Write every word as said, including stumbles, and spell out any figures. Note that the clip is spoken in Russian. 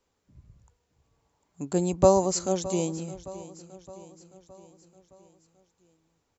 ганнибал восхождение